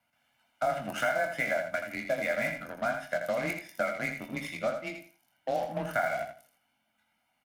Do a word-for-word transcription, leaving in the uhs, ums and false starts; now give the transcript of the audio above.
Els mossàrabs eren majoritàriament romans catòlics del ritu visigòtic o mossàrab.